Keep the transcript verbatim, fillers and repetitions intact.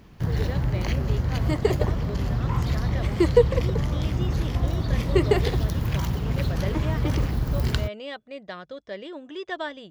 तो मैंने अपने दांतों तले उंगली दबा ली।